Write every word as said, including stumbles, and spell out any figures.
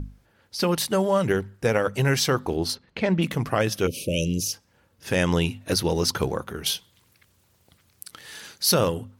So it's no wonder that our inner circles can be comprised of friends, family, as well as coworkers. So